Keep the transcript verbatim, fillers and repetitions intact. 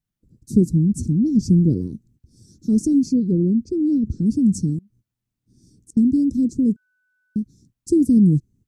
却从墙外伸过来，好像是有人正要爬上墙。墙边开出了，就在女